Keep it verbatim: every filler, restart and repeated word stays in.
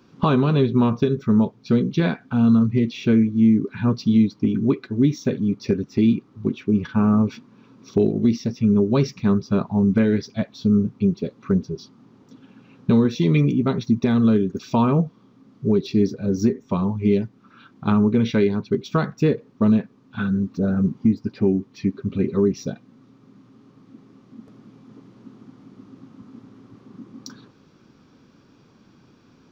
Hi, my name is Martin from Mock to Inkjet, and I'm here to show you how to use the Wick Reset utility, which we have for resetting the waste counter on various Epson inkjet printers. Now we're assuming that you've actually downloaded the file, which is a zip file here, and we're going to show you how to extract it, run it, and um, use the tool to complete a reset.